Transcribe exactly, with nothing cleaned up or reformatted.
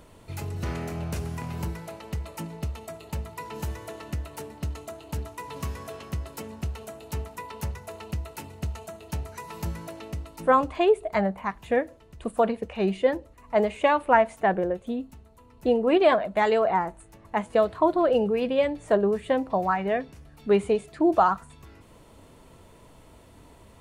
From taste and texture to fortification and shelf life stability, Ingredion value adds as your total ingredient solution provider with its toolbox.